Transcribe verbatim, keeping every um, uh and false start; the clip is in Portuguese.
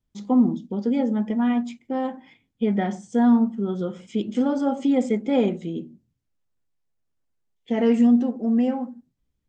comuns, português, matemática, redação, filosofia. Filosofia você teve? Que era junto o meu.